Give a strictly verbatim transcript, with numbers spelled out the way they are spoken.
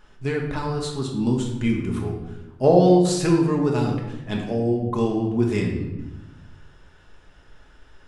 Their palace was most beautiful, all silver without and all gold within.